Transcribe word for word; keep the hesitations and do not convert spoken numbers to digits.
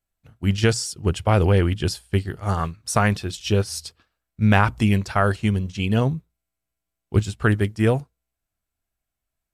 We just, which by the way, we just figure, um, scientists just mapped the entire human genome, which is a pretty big deal.